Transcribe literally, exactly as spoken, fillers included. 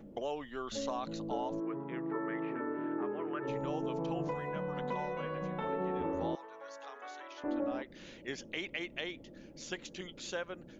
blow your socks off with information. I want to let you know the toll-free number to call in if you want to get involved in this conversation tonight is eight eight eight, six two seven,